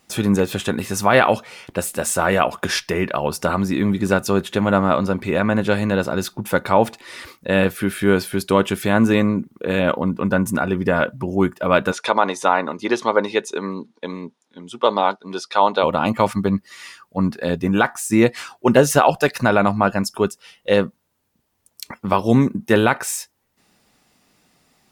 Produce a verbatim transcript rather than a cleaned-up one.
für den selbstverständlich. Das war ja auch, das, das sah ja auch gestellt aus. Da haben sie irgendwie gesagt, so, jetzt stellen wir da mal unseren P R-Manager hin, der das alles gut verkauft äh, für, für, fürs deutsche Fernsehen äh, und, und dann sind alle wieder beruhigt. Aber das kann man nicht sein. Und jedes Mal, wenn ich jetzt im, im, im Supermarkt, im Discounter oder einkaufen bin und äh, den Lachs sehe, und das ist ja auch der Knaller nochmal ganz kurz, äh, warum der Lachs